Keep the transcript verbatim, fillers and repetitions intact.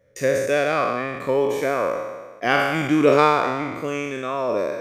Test that out, man. Cold shower. After you do the hot and you clean and all that.